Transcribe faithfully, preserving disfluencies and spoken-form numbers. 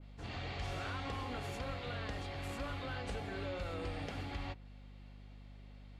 I'm on the front lines, front lines of love.